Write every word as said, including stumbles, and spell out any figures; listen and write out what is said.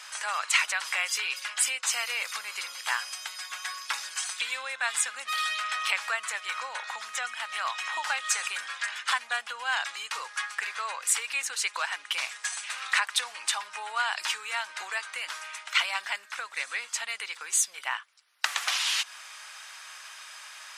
더 자정까지 세 차례 보내드립니다. 비오에이 방송은 객관적이고 공정하며 포괄적인 한반도와 미국 그리고 세계 소식과 함께 각종 정보와 교양, 오락 등 다양한 프로그램을 전해드리고 있습니다.